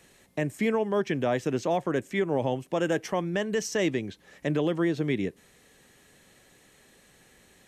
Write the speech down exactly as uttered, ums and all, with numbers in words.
and funeral merchandise that is offered at funeral homes, but at a tremendous savings, and delivery is immediate.